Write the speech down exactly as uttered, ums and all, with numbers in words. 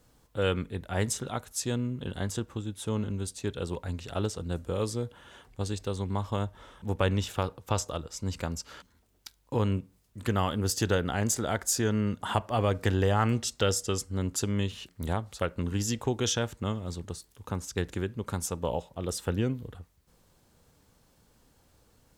ähm, in Einzelaktien, in Einzelpositionen investiert, also eigentlich alles an der Börse, was ich da so mache, wobei nicht fa- fast alles, nicht ganz. Und genau, investiere da in Einzelaktien, habe aber gelernt, dass das ein ziemlich, ja, ist halt ein Risikogeschäft, ne? Also das, du kannst Geld gewinnen, du kannst aber auch alles verlieren oder